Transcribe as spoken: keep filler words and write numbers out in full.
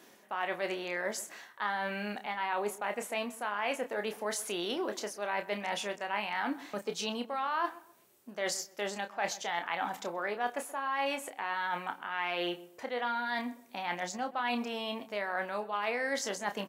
bought over the years. Um, and I always buy the same size, a thirty-four C, which is what I've been measured that I am. With the Genie bra, there's, there's no question. I don't have to worry about the size. Um, I put it on and there's no binding. There are no wires. There's nothing